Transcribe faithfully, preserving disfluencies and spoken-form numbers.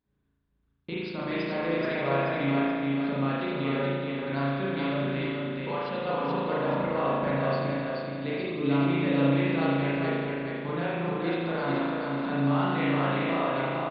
ਇੱਕ ਸਮੇਂ ਸਾਡੇ ਪਰਿਵਾਰ ਦੀਆਂ ਸਮਾਜਿਕ ਦੀਆਂ ਰਾਸ਼ਟਰ ਜੀਵਨ ਤੇ ਕੌਸ਼ਲ ਦਾ ਬਹੁਤ ਵੱਡਾ ਪ੍ਰਭਾਵ ਪੈਂਦਾ ਸੀ। ਲੇਕਿਨ ਗੁਲਾਮੀ ਦੇ ਲੰਬੇ ਕਾਲਖੰਡ ਵਿੱਚ ਹੁਨਰ ਨੂੰ ਇਸ ਤਰ੍ਹਾਂ ਦਾ ਸਨਮਾਨ ਦੇਣ ਵਾਲੀ ਭਾਵਨਾ